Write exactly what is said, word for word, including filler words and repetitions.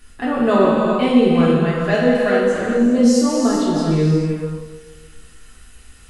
I don't know of anyone of my feathered friends I would miss so much as you.